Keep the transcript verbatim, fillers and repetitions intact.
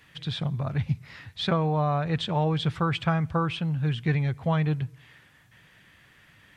to somebody. So uh, it's always a first-time person who's getting acquainted